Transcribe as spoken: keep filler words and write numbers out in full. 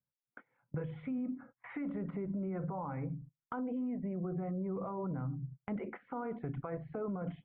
The sheep fidgeted nearby, uneasy with their new owner and excited by so much